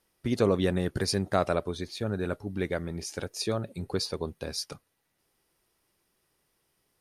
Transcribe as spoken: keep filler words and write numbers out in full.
Pitolo viene presentata la posizione della pubblica amministrazione in questo contesto.